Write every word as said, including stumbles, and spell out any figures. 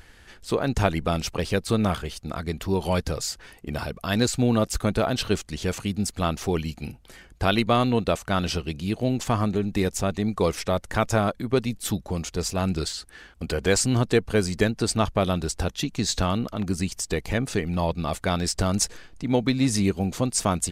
So ein Taliban-Sprecher zur Nachrichtenagentur Reuters. Innerhalb eines Monats könnte ein schriftlicher Friedensplan vorliegen. Taliban und afghanische Regierung verhandeln derzeit im Golfstaat Katar über die Zukunft des Landes. Unterdessen hat der Präsident des Nachbarlandes Tadschikistan angesichts der Kämpfe im Norden Afghanistans die Mobilisierung von zwanzig